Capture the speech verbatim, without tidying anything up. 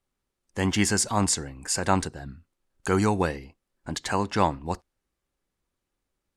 Then Jesus answering said unto them, Go your way, and tell John what